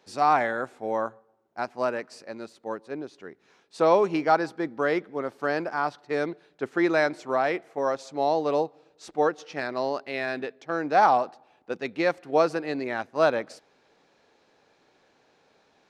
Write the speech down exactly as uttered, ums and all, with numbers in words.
desire for athletics and the sports industry. So he got his big break when a friend asked him to freelance write for a small little sports channel, and it turned out that the gift wasn't in the athletics.